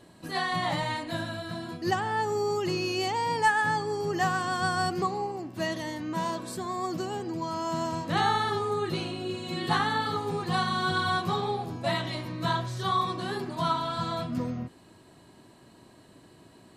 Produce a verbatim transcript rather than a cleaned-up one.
Là où lit et là où là, mon père est marchand de noix. Là où lit, là où là, mon père est marchand de noix. Mon